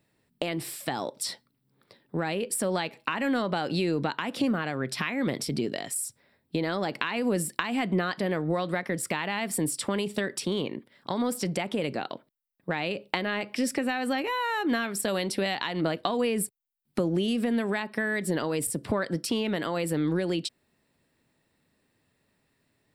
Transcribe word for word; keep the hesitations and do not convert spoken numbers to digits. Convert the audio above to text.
and felt, right? So like, I don't know about you, but I came out of retirement to do this. You know, like I was, I had not done a world record skydive since twenty thirteen, almost a decade ago. Right. And I just because I was like, ah, I'm not so into it. I'm like always believe in the records and always support the team and always am really